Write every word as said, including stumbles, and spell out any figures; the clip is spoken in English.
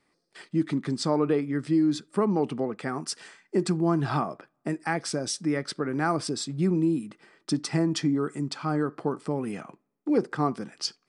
You can consolidate your views from multiple accounts into one hub and access the expert analysis you need to tend to your entire portfolio with confidence.